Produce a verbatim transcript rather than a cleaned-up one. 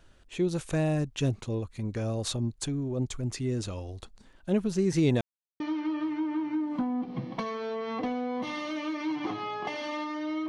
She was a fair, gentle-looking girl, some two and twenty years old, and it was easy enough.